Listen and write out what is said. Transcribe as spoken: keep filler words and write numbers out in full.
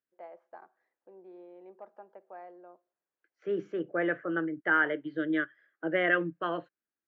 testa, quindi l'importante è quello. Sì, sì, quello è fondamentale, bisogna avere un posto